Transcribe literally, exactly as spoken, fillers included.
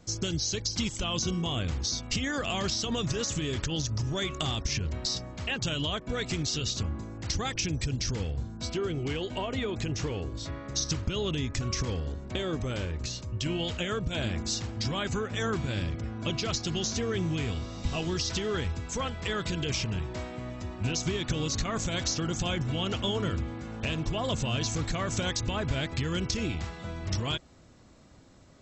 than sixty thousand miles. Here are some of this vehicle's great options: anti-lock braking system, traction control, steering wheel audio controls, stability control, airbags, dual airbags, driver airbag, adjustable steering wheel, power steering, front air conditioning. This vehicle is Carfax certified one owner and qualifies for Carfax buyback guarantee. Drive